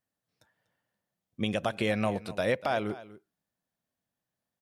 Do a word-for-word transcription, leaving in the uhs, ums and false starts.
Minkä takia en ollut tätä epäily,